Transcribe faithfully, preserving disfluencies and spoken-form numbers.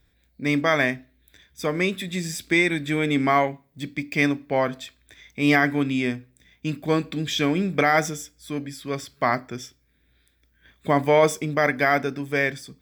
nem balé. Somente o desespero de um animal de pequeno porte, em agonia, enquanto um chão em brasas sob suas patas. Com a voz embargada do verso,